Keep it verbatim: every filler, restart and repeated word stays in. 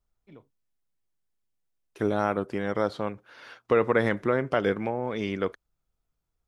Claro, tiene razón. Pero por ejemplo, en Palermo y lo